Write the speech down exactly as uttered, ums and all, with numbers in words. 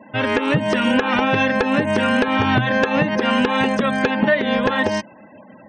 चमार चमार चमार चमार चमार